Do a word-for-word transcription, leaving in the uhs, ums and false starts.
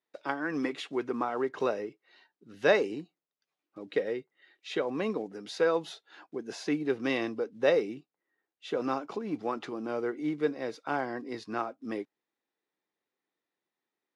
iron mixed with the miry clay, they, okay, shall mingle themselves with the seed of men, but they shall not cleave one to another, even as iron is not mixed.